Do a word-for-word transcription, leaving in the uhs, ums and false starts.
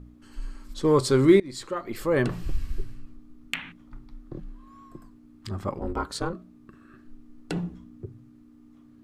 So it's a really scrappy frame. Have that one back, son.